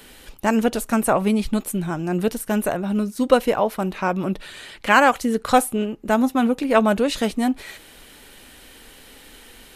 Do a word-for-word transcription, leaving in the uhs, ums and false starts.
dann wird das Ganze auch wenig Nutzen haben. Dann wird das Ganze einfach nur super viel Aufwand haben. Und gerade auch diese Kosten, da muss man wirklich auch mal durchrechnen.